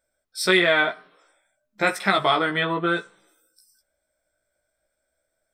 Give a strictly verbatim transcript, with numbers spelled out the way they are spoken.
So yeah, that's kind of bothering me a little bit.